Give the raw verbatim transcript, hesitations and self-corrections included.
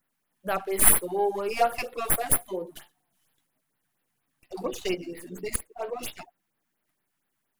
da pessoa e aquele processo todo. Eu gostei disso, não sei se você vai gostar.